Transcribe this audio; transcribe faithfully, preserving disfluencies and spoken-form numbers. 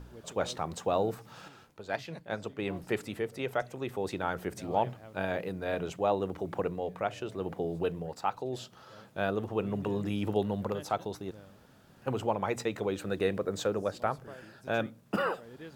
It's West Ham twelve. Possession ends up being fifty fifty effectively, forty-nine fifty-one uh, in there as well. Liverpool put in more pressures, Liverpool win more tackles, uh, Liverpool win an unbelievable number of the tackles. It was one of my takeaways from the game, but then so did West Ham. Um,